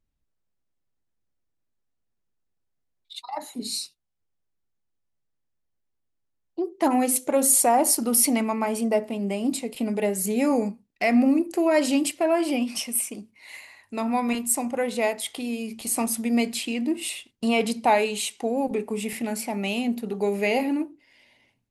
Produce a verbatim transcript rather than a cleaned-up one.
Chefes? Então, esse processo do cinema mais independente aqui no Brasil é muito a gente pela gente, assim. Normalmente são projetos que, que são submetidos em editais públicos de financiamento do governo